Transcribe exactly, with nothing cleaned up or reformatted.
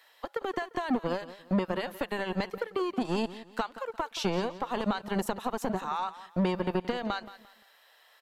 ඔතම දත්ත අනුව මෙවර ෆෙඩරල් මැතිවරණයේදී කම්කරු පක්ෂය පහළ මන්ත්‍රණ සභාව සඳහා මේ වන විට